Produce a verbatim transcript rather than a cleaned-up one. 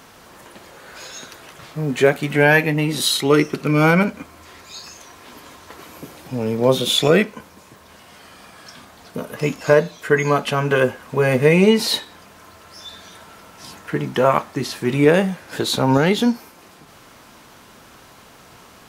Little Jackie Dragon, he's asleep at the moment. Well, he was asleep. Got the heat pad pretty much under where he is. It's pretty dark this video for some reason.